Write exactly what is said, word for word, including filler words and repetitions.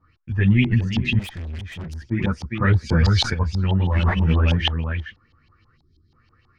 The new institution should speed up the process of normalizing relations.